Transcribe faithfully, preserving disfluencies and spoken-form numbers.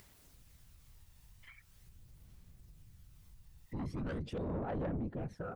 Sí, sí, de hecho, allá en mi casa